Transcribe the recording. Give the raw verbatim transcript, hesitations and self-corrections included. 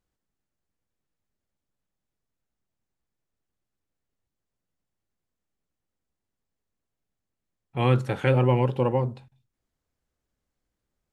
اه، تخيل اربع مرات ورا بعض.